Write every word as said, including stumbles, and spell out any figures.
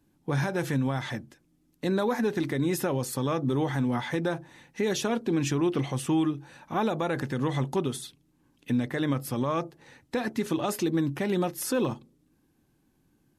وهدف واحد. إن وحدة الكنيسة والصلاة بروح واحدة هي شرط من شروط الحصول على بركة الروح القدس. إن كلمة صلاة تأتي في الأصل من كلمة صلة،